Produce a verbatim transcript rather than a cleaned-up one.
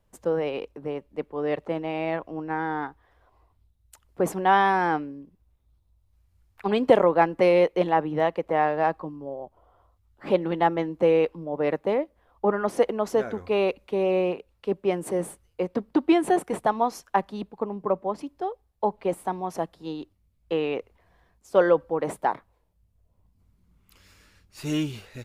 esto de, de, de poder tener una, pues una, una interrogante en la vida que te haga como genuinamente moverte. O no sé, no sé claro. tú qué, qué, qué pienses. Eh, ¿tú, ¿Tú piensas que estamos aquí con un propósito o que estamos aquí eh, solo por estar? Sí,